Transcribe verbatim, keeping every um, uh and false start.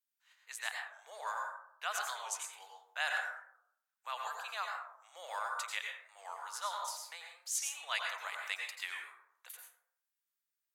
is that more doesn't always equal better. While working out more to get more results may seem like the right thing to do, the f-